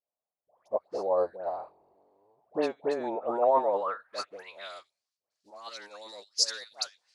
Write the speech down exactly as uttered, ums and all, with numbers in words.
what's the word, uh, maybe, maybe a normal, or like, uh, modern, normal stereotype